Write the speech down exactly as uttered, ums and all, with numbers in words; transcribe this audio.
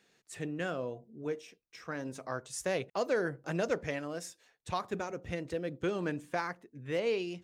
to know which trends are to stay. Other, another panelist talked about a pandemic boom. In fact, they